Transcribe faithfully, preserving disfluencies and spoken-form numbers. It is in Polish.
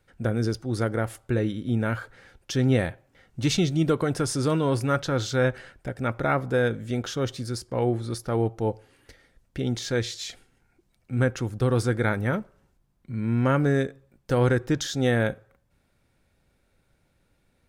dany zespół zagra w play-inach czy nie. dziesięć dni do końca sezonu oznacza, że tak naprawdę w większości zespołów zostało po pięć sześć meczów do rozegrania. Mamy teoretycznie